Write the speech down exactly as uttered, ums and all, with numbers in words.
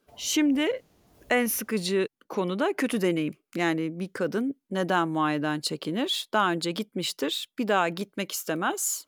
Şimdi en sıkıcı konu da kötü deneyim. Yani bir kadın neden muayeneden çekinir? Daha önce gitmiştir, bir daha gitmek istemez.